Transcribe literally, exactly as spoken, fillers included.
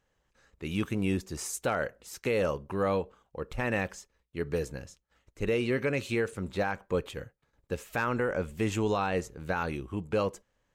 that you can use to start, scale, grow, or ten X your business. Today, you're going to hear from Jack Butcher, the founder of Visualize Value, who built